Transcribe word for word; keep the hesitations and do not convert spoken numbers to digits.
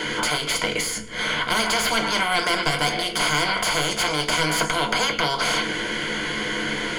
teach this. And I just want you to remember that you can teach and you can support people